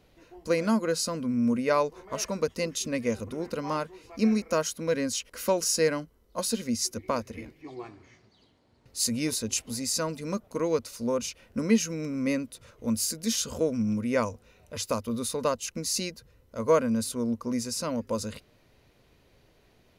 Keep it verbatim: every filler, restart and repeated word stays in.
pela inauguração do memorial aos combatentes na Guerra do Ultramar e militares tomarenses que faleceram ao serviço da pátria. Seguiu-se a disposição de uma coroa de flores no mesmo momento onde se descerrou o memorial, a estátua do soldado desconhecido, agora na sua localização após a